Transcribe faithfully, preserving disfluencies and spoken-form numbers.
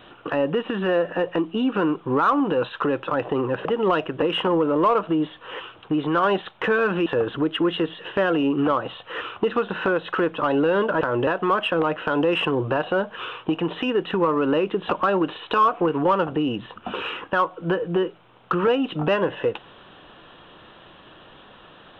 Uh, this is a, a, an even rounder script, I think. I didn't like it. They show with a lot of these these nice curvatures, which which is fairly nice. This was the first script I learned. I found that much. I like Foundational better. You can see the two are related, so I would start with one of these. Now, the the great benefit